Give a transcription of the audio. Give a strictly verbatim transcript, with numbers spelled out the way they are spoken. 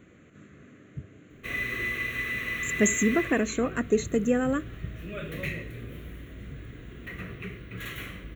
Спасибо, хорошо. А ты что делала?